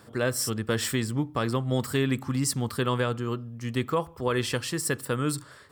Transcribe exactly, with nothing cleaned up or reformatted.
place sur des pages Facebook, par exemple, montrer les coulisses, montrer l'envers du, du décor pour aller chercher cette fameuse